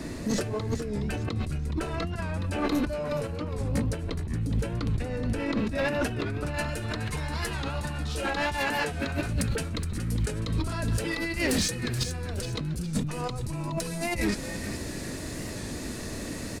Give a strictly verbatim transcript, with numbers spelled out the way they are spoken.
My tears are always